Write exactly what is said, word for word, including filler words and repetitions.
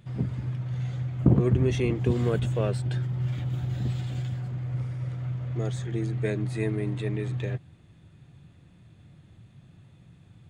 Good machine, too much fast. Mercedes-Benz engine is dead.